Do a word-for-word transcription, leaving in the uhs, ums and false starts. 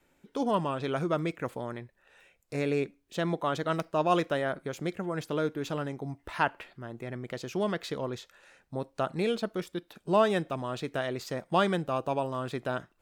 tuhoamaan sillä hyvän mikrofonin. Eli sen mukaan se kannattaa valita, ja jos mikrofonista löytyy sellainen kuin pad, mä en tiedä mikä se suomeksi olisi, mutta niillä sä pystyt laajentamaan sitä, eli se vaimentaa tavallaan sitä